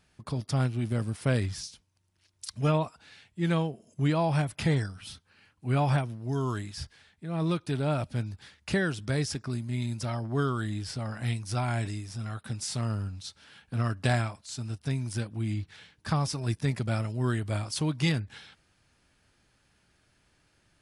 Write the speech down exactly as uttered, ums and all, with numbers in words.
difficult times we've ever faced. Well, you know, we all have cares. We all have worries. You know, I looked it up, and cares basically means our worries, our anxieties, and our concerns, and our doubts, and the things that we constantly think about and worry about. So again,